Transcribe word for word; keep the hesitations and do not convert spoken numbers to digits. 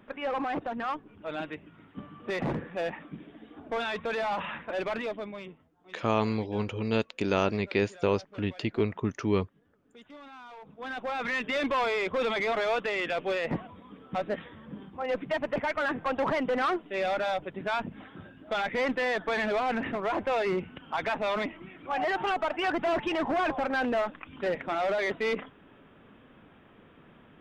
Partido como estos, ¿no? Adelante. Sí, eh, fue una victoria, el partido fue muy... Kamen rund hundert geladene Gäste aus Politik und Kultur. Buena jugada al primer tiempo y justo me quedó rebote y la pude hacer. Bueno, fuiste a festejar con, la, con tu gente, ¿no? Sí, ahora festejar con la gente, después en el bar un rato y a casa a dormir. Bueno, esos son los partidos que todos quieren jugar, Fernando. Sí, con la verdad que sí.